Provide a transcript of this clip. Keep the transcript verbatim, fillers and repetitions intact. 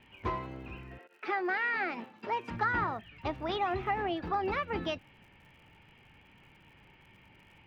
Come on, let's go. If we don't hurry, we'll never get...